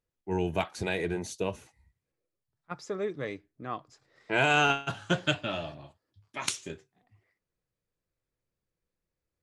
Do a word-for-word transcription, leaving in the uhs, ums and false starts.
we're all vaccinated and stuff? Absolutely not. Ah, bastard.